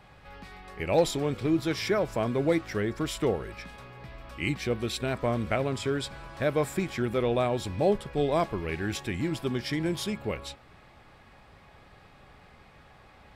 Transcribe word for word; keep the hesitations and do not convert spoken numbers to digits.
It also includes a shelf on the weight tray for storage. Each of the Snap-on balancers have a feature that allows multiple operators to use the machine in sequence.